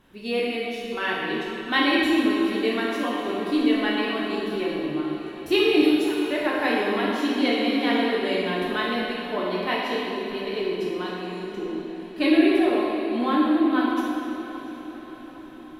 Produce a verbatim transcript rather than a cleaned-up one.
Yiero marriage mane itimo e kinde machon kod kinde mane ondikie Muma. Timni nochakore kaka yo ma chije ne nyalo yudo ng'at mane dhi konye kaachiel gi nyithindo e weche mag yuto kendo rito mwandu mag